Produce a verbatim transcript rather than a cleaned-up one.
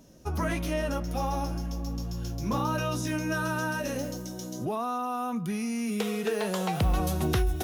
Breaking apart, models united, one beating heart.